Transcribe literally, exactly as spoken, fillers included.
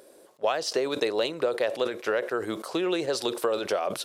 Why stay with a lame duck athletic director who clearly has looked for other jobs?